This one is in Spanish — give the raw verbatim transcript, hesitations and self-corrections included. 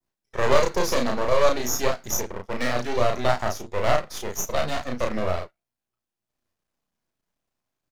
Roberto se enamora de Alicia y se propone ayudarla a superar su extraña enfermedad.